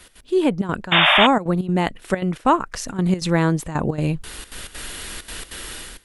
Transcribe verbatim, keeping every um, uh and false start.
He had not gone far when he met Friend Fox on his rounds that way.